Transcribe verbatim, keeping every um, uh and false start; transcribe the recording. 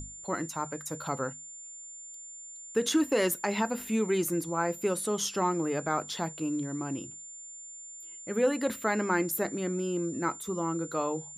important topic to cover. The truth is, I have a few reasons why I feel so strongly about checking your money. A really good friend of mine sent me a meme not too long ago